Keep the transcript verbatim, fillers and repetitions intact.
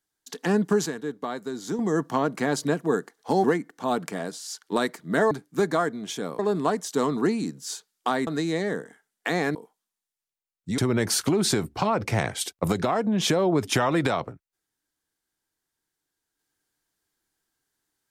and presented by the Zoomer Podcast Network. Home great podcasts like Maryland The Garden Show, Marilyn Lightstone Reads, I on the Air, and you to an exclusive podcast of The Garden Show with Charlie Dobbin.